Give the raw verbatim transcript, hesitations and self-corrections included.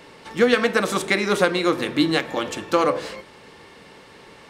Y obviamente a nuestros queridos amigos de Viña Concha y Toro,